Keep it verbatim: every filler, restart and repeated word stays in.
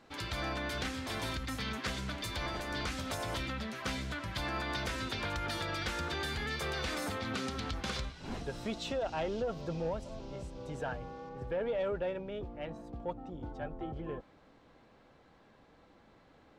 The feature I love the most is design. It's very aerodynamic and sporty, cantik gila.